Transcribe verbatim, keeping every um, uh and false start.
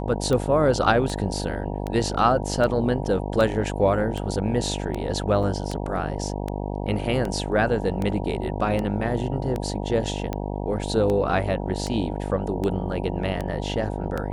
But so far as I was concerned, this odd settlement of pleasure squatters was a mystery as well as a surprise, enhanced rather than mitigated by an imaginative suggestion, or so I had received from the wooden-legged man at Shaphambury.